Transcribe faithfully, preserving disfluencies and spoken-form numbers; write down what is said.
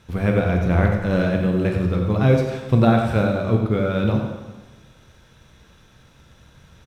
We hebben uiteraard, uh, en dan leggen we het ook wel uit, vandaag uh, ook uh, een